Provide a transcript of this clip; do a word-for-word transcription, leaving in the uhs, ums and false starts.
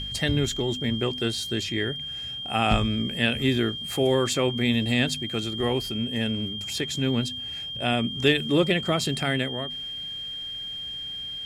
ten new schools being built this this year, um, and either four or so being enhanced because of the growth, and, and six new ones. Um, they're looking across the entire network.